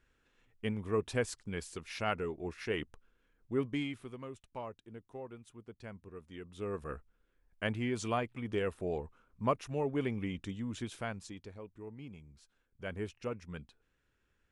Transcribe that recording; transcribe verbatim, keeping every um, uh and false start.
in grotesqueness of shadow or shape, will be for the most part in accordance with the temper of the observer, and he is likely, therefore, much more willingly to use his fancy to help your meanings than his judgment.